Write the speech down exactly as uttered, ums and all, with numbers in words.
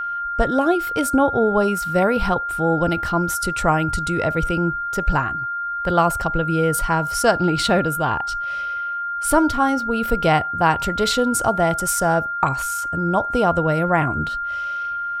But life is not always very helpful when it comes to trying to do everything to plan. The last couple of years have certainly showed us that. Sometimes we forget that traditions are there to serve us and not the other way around.